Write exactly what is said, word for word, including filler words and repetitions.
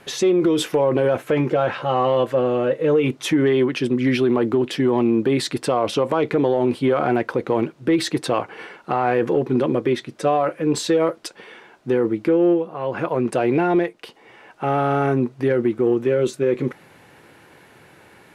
Same goes for now. I think I have a L A two A, which is usually my go-to on bass guitar. So if I come along here and I click on bass guitar, I've opened up my bass guitar insert. There we go. I'll hit on dynamic, and there we go. There's the